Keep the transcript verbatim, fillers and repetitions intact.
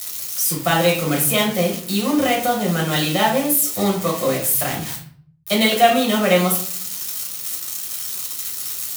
su padre comerciante y un reto de manualidades un poco extraño. En el camino veremos